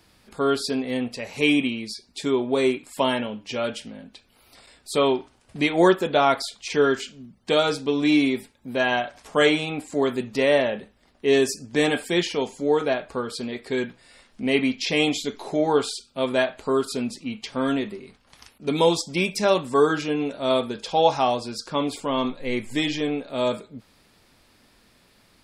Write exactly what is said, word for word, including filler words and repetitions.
the person into Hades to await final judgment. So the Orthodox Church does believe that praying for the dead is beneficial for that person. It could maybe change the course of that person's eternity. The most detailed version of the toll houses comes from a vision of